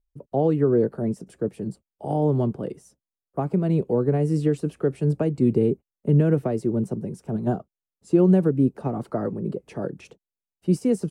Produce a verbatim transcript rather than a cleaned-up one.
all your recurring subscriptions all in one place. Rocket Money organizes your subscriptions by due date and notifies you when something's coming up, so you'll never be caught off guard when you get charged. If you see a subscription